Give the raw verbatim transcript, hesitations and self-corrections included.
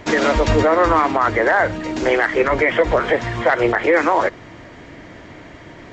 Que nosotros cruzados no vamos a quedar. Me imagino que eso, pues, o sea, me imagino no.